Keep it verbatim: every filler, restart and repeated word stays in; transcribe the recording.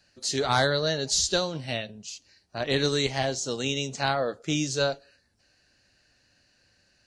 To Ireland, it's Stonehenge. Uh, Italy has the Leaning Tower of Pisa.